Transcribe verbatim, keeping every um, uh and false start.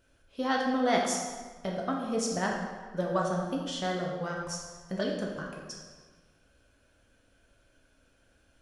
He had no legs, and on his back there was a thin shell of wax and a little packet.